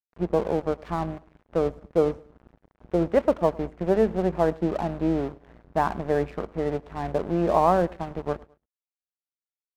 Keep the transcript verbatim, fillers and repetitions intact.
people overcome those those those difficulties, because it is really hard to undo that in a very short period of time. But we are trying to work